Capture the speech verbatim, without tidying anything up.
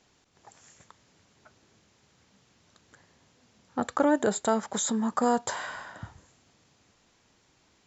открой доставку самокат